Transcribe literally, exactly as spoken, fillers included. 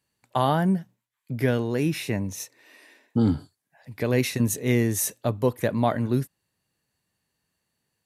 On Galatians. Hmm. Galatians is a book that Martin Luther